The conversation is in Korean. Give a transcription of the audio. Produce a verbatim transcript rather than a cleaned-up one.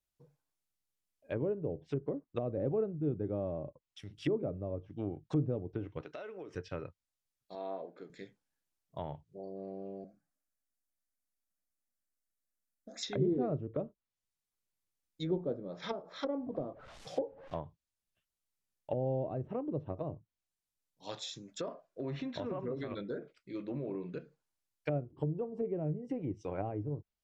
에버랜드 없을걸? 나 근데 에버랜드 내가 지금 기억이 안 나가지고 그건 대답 못 해줄 것 같아. 다른 걸로 대체하자. 아, 오케이, 오케이. 어. 어, 혹시 아, 힌트 하나 줄까? 이것까지만 사, 사람보다 커? 어. 어, 아니 사람보다 작아. 아, 진짜? 어, 어, 힌트를 사람보다 작아. 줘야겠는데? 이거 너무 어려운데? 그러니까 검정색이랑 흰색이 있어. 야, 이 정도